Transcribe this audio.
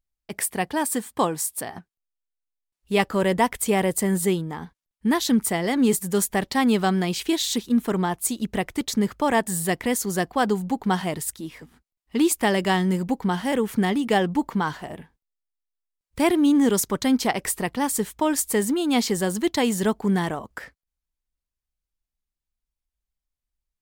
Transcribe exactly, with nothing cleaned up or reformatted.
Ekstraklasy w Polsce. Jako redakcja recenzyjna. Naszym celem jest dostarczanie Wam najświeższych informacji i praktycznych porad z zakresu zakładów bukmacherskich. Lista legalnych bukmacherów na Legal Bookmacher. Termin rozpoczęcia Ekstraklasy w Polsce zmienia się zazwyczaj z roku na rok.